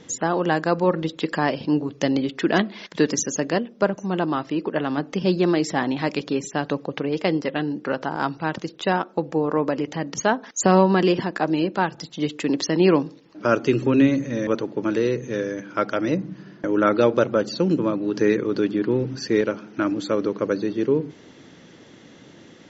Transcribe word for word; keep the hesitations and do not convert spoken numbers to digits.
isaa ulaagaa boordichi kaa'e hin guuttanne jechuudhaan bitootessa sagal bara kuma lamaa fi kudha lamatti heeyyama isaanii haqe keessaa tokko ture kan jedhan dura taa'an paartichaa obbo Roobalee Taaddasaa sababa malee haqamee paartichi jechuun ibsaniiru. Paartiin kun tokko malee haqamee ulaagaa barbaachisu hundumaa guutee odoo jiru seera naamusaa odoo kabajee jiru